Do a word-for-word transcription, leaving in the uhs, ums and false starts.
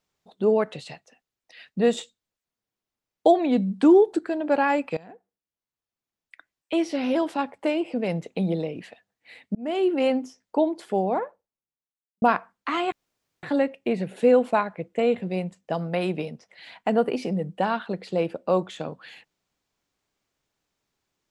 door te zetten. Dus om je doel te kunnen bereiken, is er heel vaak tegenwind in je leven. Meewind komt voor, maar eigenlijk is er veel vaker tegenwind dan meewind. En dat is in het dagelijks leven ook zo.